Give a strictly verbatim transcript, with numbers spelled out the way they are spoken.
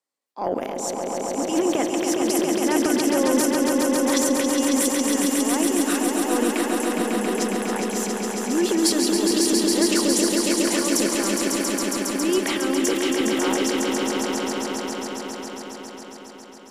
Always. You even get exclusive member deals, recipes, and a variety of high-quality content prices. New users will receive their choice of three pounds of content, three pounds of chicken thighs.